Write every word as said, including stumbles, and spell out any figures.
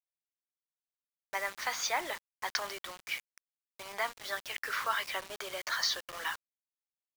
Madame Facial, attendez donc. Une dame vient quelquefois réclamer des lettres à ce nom-là.